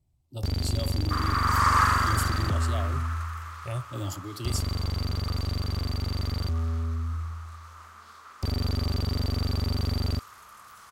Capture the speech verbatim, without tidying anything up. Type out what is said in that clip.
dat op dezelfde manier hoeft te doen als jij. Ja. En dan gebeurt er iets.